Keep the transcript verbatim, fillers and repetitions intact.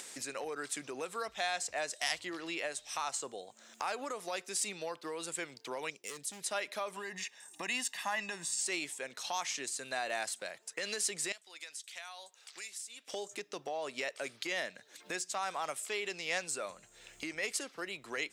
in order to deliver a pass as accurately as possible. I would have liked to see more throws of him throwing into tight coverage, but he's kind of safe and cautious in that aspect. In this example against Cal, we see Polk get the ball yet again, this time on a fade in the end zone. He makes a pretty great